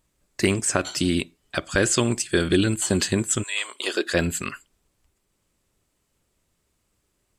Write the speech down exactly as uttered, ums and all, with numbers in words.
Allerdings hat die Erpressung, die wir willens sind hinzunehmen, ihre Grenzen.